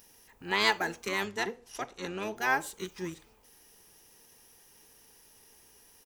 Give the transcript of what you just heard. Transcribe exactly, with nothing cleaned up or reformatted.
Neeɓal temedere foti e nogas e joyi.